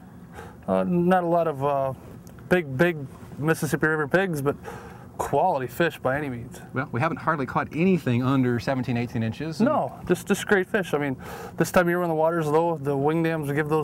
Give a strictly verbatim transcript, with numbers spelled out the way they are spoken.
Uh, not a lot of uh, big, big Mississippi River pigs, but quality fish by any means. Well, we haven't hardly caught anything under seventeen, eighteen inches. No, just, just great fish. I mean, this time of year when the water's low, the wing dams give those